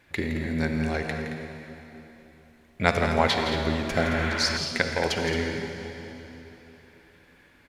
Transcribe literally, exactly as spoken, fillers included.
and then like, not that I'm watching you, but you time just kind of alternating.